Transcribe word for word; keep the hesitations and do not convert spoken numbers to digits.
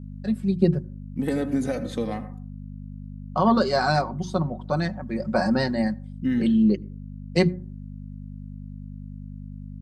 عارف ليه كده؟ هنا بنزهق بسرعة. اه والله يعني، بص انا مقتنع ب- بامانه يعني. امم. الابن